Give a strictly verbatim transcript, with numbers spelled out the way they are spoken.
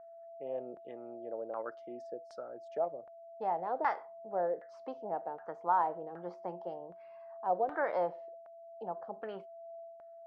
and in, you know, in our case, it's uh, it's Java. Yeah, now that we're speaking about this live, you know, I'm just thinking, I wonder if, you know, companies